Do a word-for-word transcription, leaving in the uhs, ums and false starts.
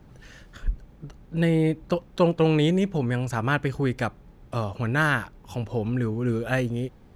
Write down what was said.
ในตตรงตรงนี้นี่ผมยังสามารถไปคุยกับเอ่อหัวหน้าของผมหรือหรืออะไรอย่างงี้